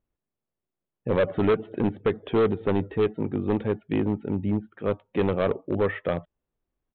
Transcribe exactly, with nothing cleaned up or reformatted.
Er war zuletzt Inspekteur des Sanitäts- und Gesundheitswesens im Dienstgrad Generaloberstaats.